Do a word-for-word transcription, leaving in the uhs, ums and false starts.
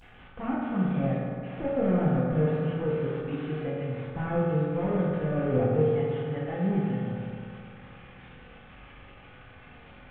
Apart from her, several other persons were suspicious and inspired involuntary apprehension and uneasiness.